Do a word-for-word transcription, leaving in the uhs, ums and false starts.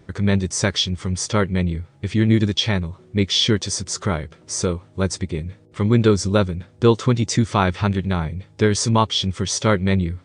Recommended section from Start menu. If you're new to the channel, make sure to subscribe. So, let's begin. From Windows eleven, build two two five zero nine, there is some option for Start menu.